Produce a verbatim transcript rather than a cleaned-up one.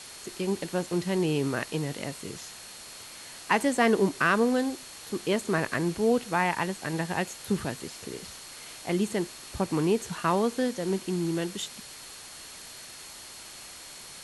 irgendetwas unternehmen, erinnert er sich. Als er seine Umarmungen zum ersten Mal anbot, war er alles andere als zuversichtlich. Er ließ sein Portemonnaie zu Hause, damit ihn niemand bestieg.